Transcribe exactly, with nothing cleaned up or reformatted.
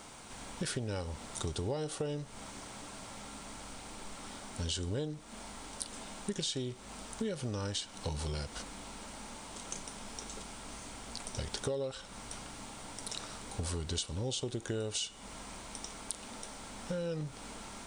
If we now go to wireframe and zoom in, we can see we have a nice overlap. Like the color, convert this one also to curves, and